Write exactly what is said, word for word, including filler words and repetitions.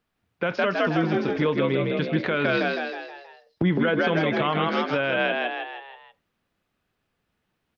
that starts to lose its appeal to me, just because we've read so many comics that